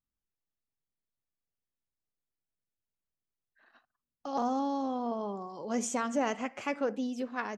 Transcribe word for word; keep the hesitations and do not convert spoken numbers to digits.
哦，我想起来，他开口第一句话